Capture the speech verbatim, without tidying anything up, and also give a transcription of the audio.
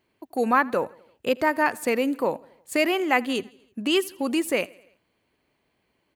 ᱠᱩᱢᱟᱨ ᱫᱚ ᱮᱴᱟᱜᱟᱜ ᱥᱮᱨᱮᱧ ᱠᱚ ᱥᱮᱨᱮᱧ ᱞᱟᱹᱜᱤᱫ ᱫᱤᱥ ᱦᱩᱫᱤᱥ ᱮ